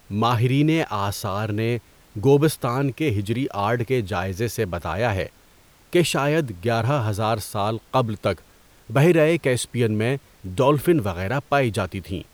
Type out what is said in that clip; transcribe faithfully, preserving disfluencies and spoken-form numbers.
ماہرین آثار نے گوبستان کے ہجری آرٹ کے جائزے سے بتایا ہے کہ شاید گیارہ ہزار سال قبل تک بحیرہ کیسپیئن میں ڈولفن وغیرہ پائی جاتی تھیں۔